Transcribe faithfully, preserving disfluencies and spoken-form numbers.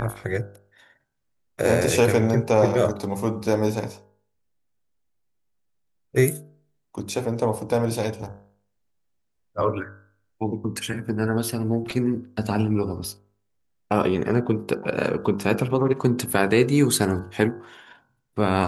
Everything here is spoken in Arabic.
في حاجات. يعني انت آه شايف كان ان انت في كنت بقى المفروض تعمل ايه ساعتها؟ ايه. كنت شايف ان انت المفروض تعمل ايه ساعتها؟ اقول لك، هو كنت شايف ان انا مثلا ممكن اتعلم لغه بس. اه يعني انا كنت آه كنت ساعتها الفتره دي كنت في اعدادي وثانوي حلو.